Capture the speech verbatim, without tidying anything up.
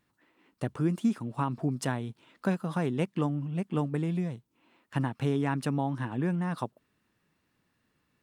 แต่พื้นที่ของความภูมิใจก็ค่อยๆเล็กลงเล็กลงไปเรื่อยๆขณะพยายามจะมองหาเรื่องน่าขอบ